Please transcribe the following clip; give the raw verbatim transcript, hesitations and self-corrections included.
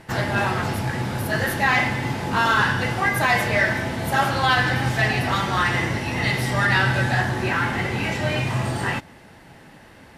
So this guy, uh, the court size here sells at a lot of different venues online and even in store now, Good Beth and beyond. And usually